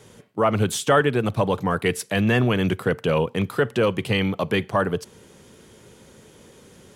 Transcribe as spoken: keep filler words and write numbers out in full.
Robinhood started in the public markets and then went into crypto, and crypto became a big part of its